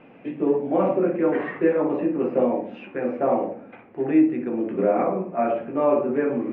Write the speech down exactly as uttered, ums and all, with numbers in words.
Isto mostra que é, um, é uma situação de suspensão política muito grave. Acho que nós devemos